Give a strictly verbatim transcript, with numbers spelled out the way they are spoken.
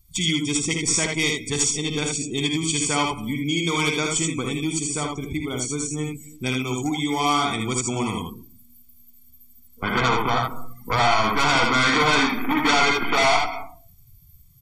to you, just take a second, just introduce, introduce yourself. You need no introduction, but introduce yourself to the people that's listening. Let them know who you are and what's going on. Like, go ahead, wow, go ahead, man. Go ahead. You got it, stop.